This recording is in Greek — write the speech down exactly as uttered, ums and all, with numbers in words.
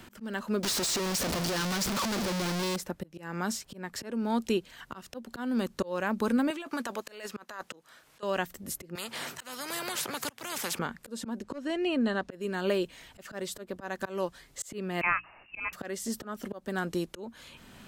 να έχουμε εμπιστοσύνη στα παιδιά μας, να έχουμε υπομονή στα παιδιά μας και να ξέρουμε ότι αυτό που κάνουμε τώρα μπορεί να μην βλέπουμε τα αποτελέσματά του τώρα αυτή τη στιγμή, θα τα δούμε όμως μακροπρόθεσμα. Και το σημαντικό δεν είναι ένα παιδί να λέει ευχαριστώ και παρακαλώ σήμερα και να ευχαριστήσει τον άνθρωπο απέναντί του.